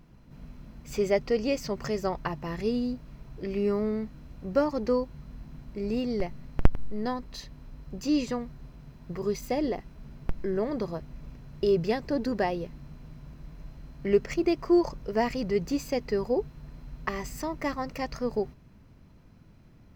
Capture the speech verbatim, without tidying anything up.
Ces ateliers sont présents à Paris, Lyon, Bordeaux, Lille, Nantes, Dijon, Bruxelles, Londres et bientôt Dubaï. Le prix des cours varie de dix-sept euros à cent quarante-quatre euros.